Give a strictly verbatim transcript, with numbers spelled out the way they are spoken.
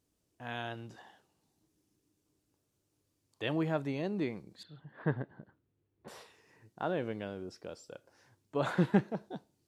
And then we have the endings. I'm not even going to discuss that. But